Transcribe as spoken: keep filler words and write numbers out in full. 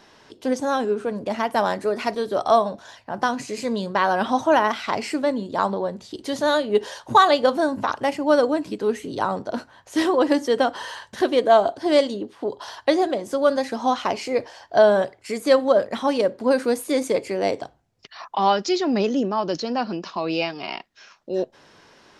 就是相当于说你跟他讲完之后，他就觉得嗯，然后当时是明白了，然后后来还是问你一样的问题，就相当于换了一个问法，但是问的问题都是一样的，所以我就觉得特别的特别离谱，而且每次问的时候还是呃直接问，然后也不会说谢谢之类的。哦，这种没礼貌的真的很讨厌哎。我